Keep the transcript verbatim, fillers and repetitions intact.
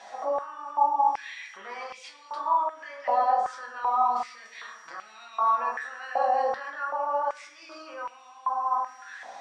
Les sons de la semence dans le creux de nos sillons.